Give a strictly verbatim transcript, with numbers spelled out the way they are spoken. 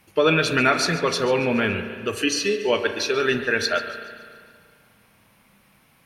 Poden esmenar-se en qualsevol moment, d'ofici o a petició de l'interessat.